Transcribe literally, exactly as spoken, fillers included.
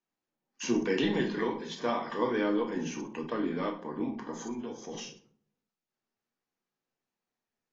Su perímetro está rodeado en su totalidad por un profundo foso.